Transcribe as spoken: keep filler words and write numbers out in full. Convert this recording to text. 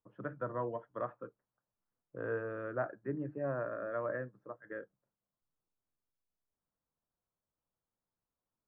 مش هتحضر روّح براحتك. آآ لأ الدنيا فيها روقان بصراحة جامد.